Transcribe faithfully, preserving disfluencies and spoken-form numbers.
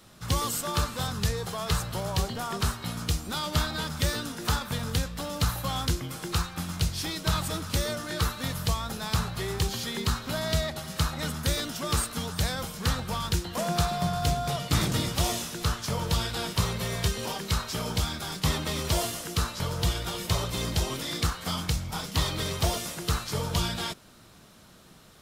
Cross all the neighbors' borders. Now and again having little fun. She doesn't care if the fun and games she play is dangerous to everyone. Oh, give me hope, Joanna, give me hope, Joanna, give me hope, Joanna, for the morning come. I give me hope, Joanna.